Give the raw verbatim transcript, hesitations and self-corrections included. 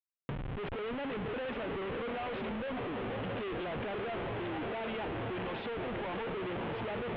Pues que vengan empresas de otros lados inmensos, que la carga tributaria, que nosotros podamos beneficiarnos